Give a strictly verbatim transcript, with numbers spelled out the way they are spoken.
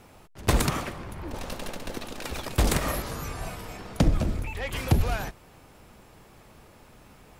Taking the flag.